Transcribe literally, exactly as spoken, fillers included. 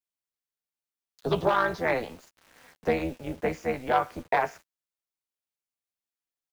LeBron James. They you, they said y'all keep asking